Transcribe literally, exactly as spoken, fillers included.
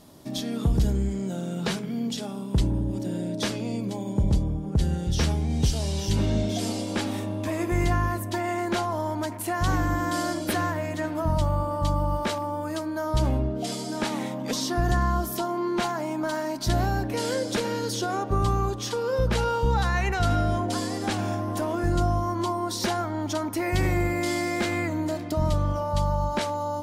之后等了很久的寂寞的双手 Baby I spend all my time 在等候 You know You should also my my 这感觉说不出口 I know 都与落幕上装听